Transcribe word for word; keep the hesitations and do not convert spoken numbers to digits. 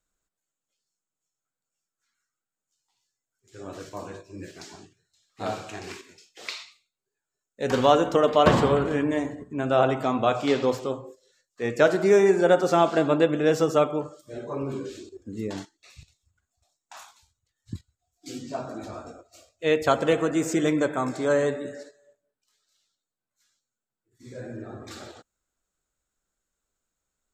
दरवाजे पॉलिश नहीं देखना ये दरवाजे थोड़ा पॉलिश हो इन्हें इन्हों का हाली काम बाकी है दोस्तों। तो चाचा जी जरा तो अपने बंदे मिलवे सो साकू जी हाँ ये छत देखो जी सीलिंग का काम किया है जी।